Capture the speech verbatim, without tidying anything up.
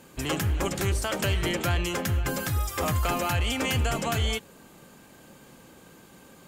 उठ सटैले बानी अकवारी में दबाई।